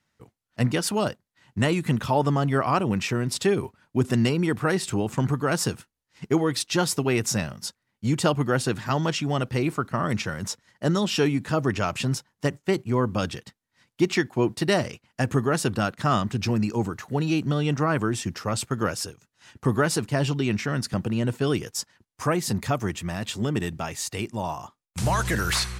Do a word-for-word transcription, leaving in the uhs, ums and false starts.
And guess what? Now you can call them on your auto insurance too with the Name Your Price tool from Progressive. It works just the way it sounds. You tell Progressive how much you want to pay for car insurance, and they'll show you coverage options that fit your budget. Get your quote today at Progressive dot com to join the over twenty-eight million drivers who trust Progressive. Progressive Casualty Insurance Company and Affiliates. Price and coverage match limited by state law. Marketers,